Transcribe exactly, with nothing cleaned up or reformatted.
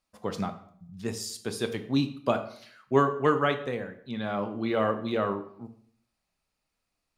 of course, not this specific week, but we're we're right there. You know, we are we are